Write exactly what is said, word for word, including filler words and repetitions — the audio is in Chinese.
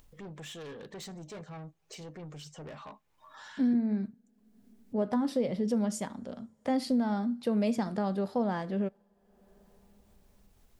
并不是对身体健康其实并不是特别好。嗯，我当时也是这么想的，但是呢就没想到就后来就是